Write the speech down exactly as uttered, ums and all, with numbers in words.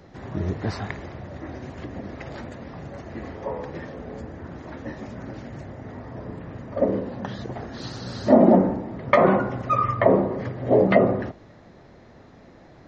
Casa.